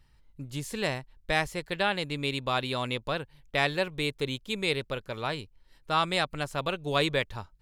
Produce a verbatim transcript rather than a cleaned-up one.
जिसलै पैसे कढाने दी मेरी बारी औने पर टैल्लर बेतरीकी मेरे पर करलाई तां में अपना सबर गोआई बैठा।